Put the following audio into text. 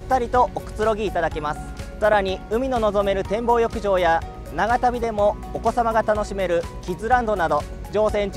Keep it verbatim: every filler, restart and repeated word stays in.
ったりとおくつろぎいただけます。さらに海の望める展望浴場や長旅でもお子様が楽しめるキッズランドなど乗船中